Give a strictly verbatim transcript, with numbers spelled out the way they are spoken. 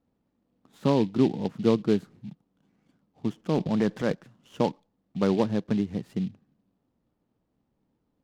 saw a group of joggers who stopped on their tracks, shocked by what happened they had seen.